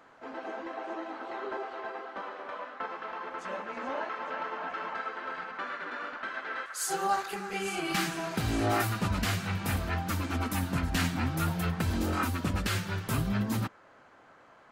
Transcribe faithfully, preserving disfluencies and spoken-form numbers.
So I can be